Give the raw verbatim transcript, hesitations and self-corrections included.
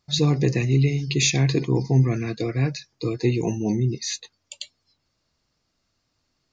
ابزار به دلیل اینکه شرط دوم را ندارد دادهی عمومی نیست.